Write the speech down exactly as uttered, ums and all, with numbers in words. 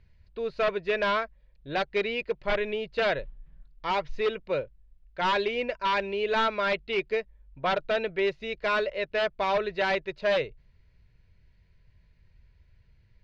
वस्तुसभ जेना लकड़ीक फर्नीचर आ शिल्प, कालीन आ नीला माटिक बर्तन बेसीकाल एतय पाओल जाइत छै।